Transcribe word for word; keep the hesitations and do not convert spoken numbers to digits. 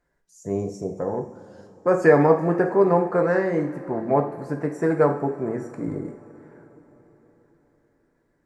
Sim, sim. Então, tipo assim, é uma moto muito econômica, né? E tipo, moto você tem que se ligar um pouco nisso, que